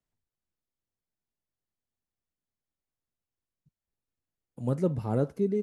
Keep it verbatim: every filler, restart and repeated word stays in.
मतलब भारत के लिए